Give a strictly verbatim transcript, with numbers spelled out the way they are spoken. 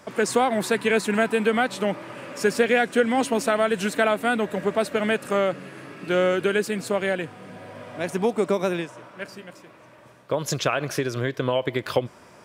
Après ce soir, on sait qu'il reste une vingtaine de matchs, donc c'est serré actuellement, je pense que ça va aller jusqu'à la fin, donc on ne peut pas se permettre de, de laisser une soirée aller. Merci beaucoup, congratulations. Merci, merci. Ganz entscheidend war, dass wir heute Abend